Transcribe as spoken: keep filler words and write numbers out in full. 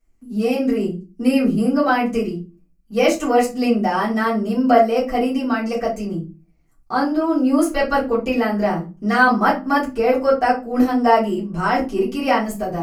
ಏನ್ರಿ ನೀವ್ ಹಿಂಗ್ ಮಾಡ್ತೀರಿ? ಎಷ್ಟ್ ವರ್ಷಲಿಂದ ನಾನ್ ನಿಮ್ ಬಲ್ಲೇ ಖರೀದಿ ಮಾಡ್ಲಿಕತ್ತೀನಿ, ಅಂದ್ರೂ ನ್ಯೂಸ್ ಪೇಪರ್ ಕೊಟ್ಟಿಲ್ಲಂದ್ರ ನಾ ಮತ್ ಮತ್ ಕೇಳ್ಕೊತ ಕೂಡ್ಹಂಗಾಗಿ ಭಾಳ ಕಿರಿಕಿರಿ ಅನಸ್ತದ.